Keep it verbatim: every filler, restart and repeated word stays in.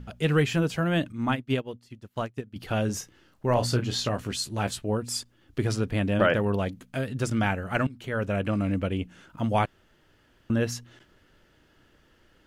uh, iteration of the tournament might be able to deflect it because we're also just starved for live sports because of the pandemic. Right. That we're like, uh, it doesn't matter. I don't care that I don't know anybody. I'm watching this.